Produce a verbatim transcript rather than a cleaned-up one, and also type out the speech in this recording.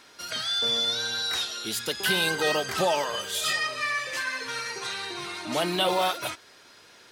It's the king of the bars. Manawa.